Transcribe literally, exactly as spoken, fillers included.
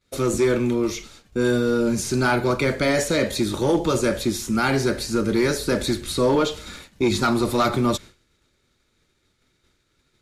fazermos, uh, encenar qualquer peça, é preciso roupas, é preciso cenários, é preciso adereços, é preciso pessoas, e estamos a falar que o nosso